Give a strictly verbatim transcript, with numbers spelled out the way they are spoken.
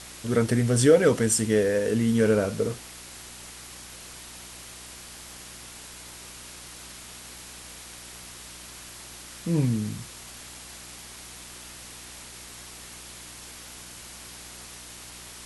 durante l'invasione o pensi che li ignorerebbero? Mm,